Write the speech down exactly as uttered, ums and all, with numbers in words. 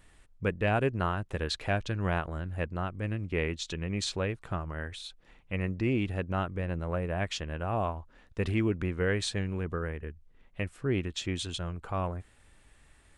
but doubted not that as Captain Rattlin had not been engaged in any slave commerce, and indeed had not been in the late action at all, that he would be very soon liberated, and free to choose his own calling.